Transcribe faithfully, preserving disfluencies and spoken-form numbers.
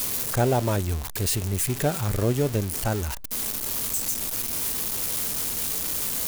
Calamayo, que significa arroyo del Tala.